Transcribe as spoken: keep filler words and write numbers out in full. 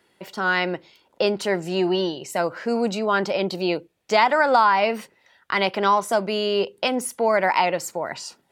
lifetime interviewee. So who would you want to interview, dead or alive? And it can also be in sport or out of sport.